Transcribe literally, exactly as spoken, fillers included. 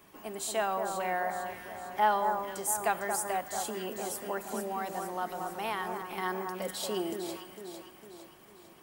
in the show where Elle discovers that she is worth more than the love of a man, and that she